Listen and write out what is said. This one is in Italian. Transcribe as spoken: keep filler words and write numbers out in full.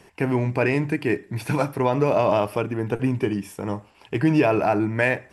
che avevo un parente che mi stava provando a, a far diventare interista, no? E quindi al, al me